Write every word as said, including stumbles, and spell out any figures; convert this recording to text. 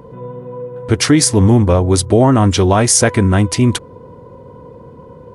Patrice Lumumba was born on July second nineteen twenty.